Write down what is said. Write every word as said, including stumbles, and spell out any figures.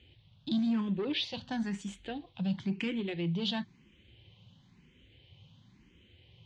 Il y embauche certains assistants avec lesquels il avait déjà